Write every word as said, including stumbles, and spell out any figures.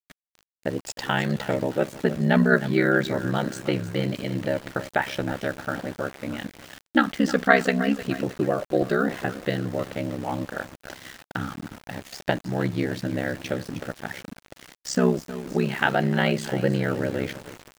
But it's time total. That's the number of years or months they've been in the profession that they're currently working in. Not too surprisingly, people who are older have been working longer, um, have spent more years in their chosen profession. So we have a nice linear relation,